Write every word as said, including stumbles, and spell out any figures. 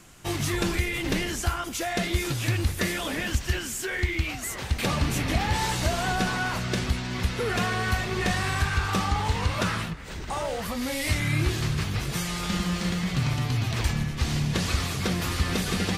In his armchair, you can feel his disease. Come together right now over me.